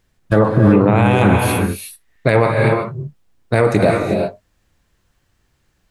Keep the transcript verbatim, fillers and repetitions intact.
Kalau bulan lewat lewat tidak?